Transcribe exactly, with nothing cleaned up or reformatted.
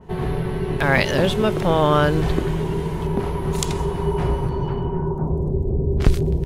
Alright, there's my pawn.